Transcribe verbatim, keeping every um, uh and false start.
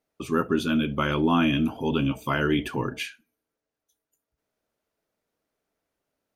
was represented by a lion holding a fiery torch.